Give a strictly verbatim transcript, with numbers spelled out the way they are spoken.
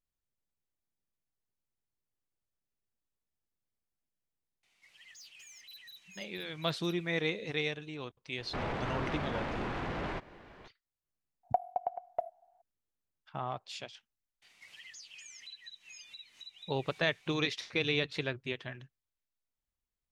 नहीं, मसूरी में रे, रेयरली होती है, सो धनोल्टी में जाती है। हाँ अच्छा। वो पता है टूरिस्ट के लिए अच्छी लगती है ठंड।